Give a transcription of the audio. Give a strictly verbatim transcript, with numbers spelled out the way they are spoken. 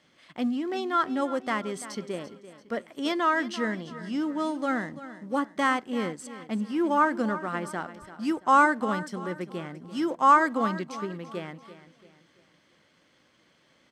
And you may not know what that is today, but in our journey, you will learn what that is, and you are going to rise up. You are going to live again. You are going to dream again.